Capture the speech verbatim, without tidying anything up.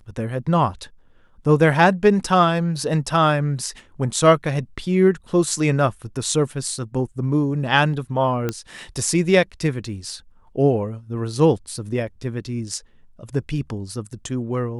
But there had not, though there had been times and times when Sarka had peered closely enough at the surface of both the moon and of Mars to see the activities, or the results of the activities, of the peoples of the two worlds.